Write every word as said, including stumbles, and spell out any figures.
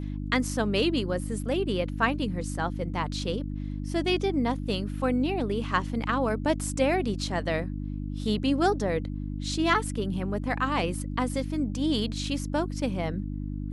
and so maybe was his lady at finding herself in that shape, so they did nothing for nearly half an hour but stare at each other. He bewildered, she asking him with her eyes, as if indeed she spoke to him.